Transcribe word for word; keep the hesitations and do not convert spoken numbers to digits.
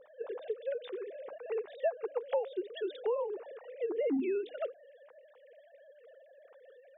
Seven pulses to scroll, and then use